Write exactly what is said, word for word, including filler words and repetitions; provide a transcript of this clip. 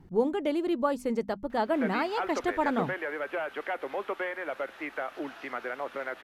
உங்க delivery boy செஞ்ச தப்புக்காக நான் ஏன் கஷ்டப்படணும்?